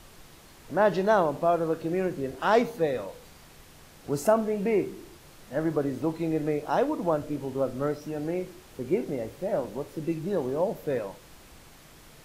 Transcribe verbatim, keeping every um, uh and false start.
Imagine now I'm part of a community and I fail with something big. Everybody's looking at me. I would want people to have mercy on me. Forgive me, I failed. What's the big deal? We all fail.